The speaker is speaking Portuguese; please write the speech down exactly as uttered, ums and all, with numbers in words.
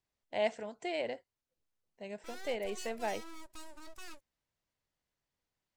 É fronteira. Pega a fronteira, aí você vai.